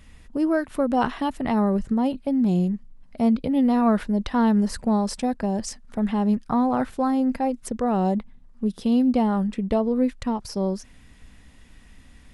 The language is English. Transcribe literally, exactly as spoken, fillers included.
We worked for about half an hour with might and main, and in an hour from the time the squall struck us, from having all our flying kites abroad, we came down to double reefed topsails,